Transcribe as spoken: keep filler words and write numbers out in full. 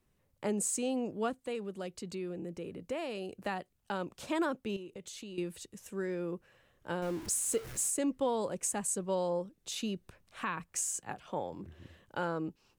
and seeing what they would like to do in the day-to-day that um, cannot be achieved through um, si- simple, accessible, cheap hacks at home. Mm-hmm. Um,